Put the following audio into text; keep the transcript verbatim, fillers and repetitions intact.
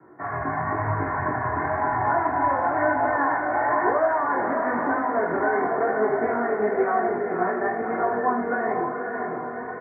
Feeling in the audience tonight, that can be only one thing.